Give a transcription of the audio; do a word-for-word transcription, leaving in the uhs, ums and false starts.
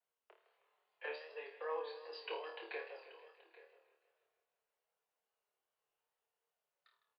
as they browse the store together.